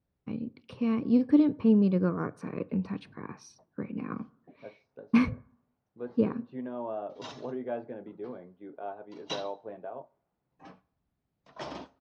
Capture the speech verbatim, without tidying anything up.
I can't you couldn't pay me to go outside and touch grass right now. That's that's fair. But yeah. Do you know uh, what are you guys going to be doing? Do you uh, have you is that all planned out?